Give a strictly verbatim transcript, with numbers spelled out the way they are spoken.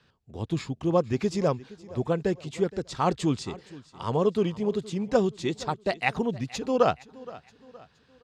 গত শুক্রবার দেখেছিলাম দোকানটায় কিছু একটা ছাড় চলছে। আমারও তো রীতিমতো চিন্তা হচ্ছে ছাড়টা এখনো দিচ্ছে তো ওরা।